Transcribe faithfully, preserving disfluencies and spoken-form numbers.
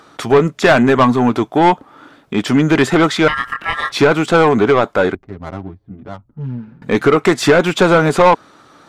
두 번째 안내 방송을 듣고 이 주민들이 새벽 시간 지하 주차장으로 내려갔다 이렇게 말하고 있습니다. 음. 예, 그렇게 지하 주차장에서